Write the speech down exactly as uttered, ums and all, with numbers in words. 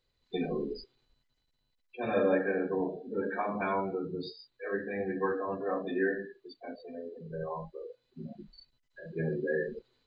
you know, it's kind of like a little, the compound of just everything we worked on throughout the year, just kind of seeing everything pay off. But, you know, at the end of the day,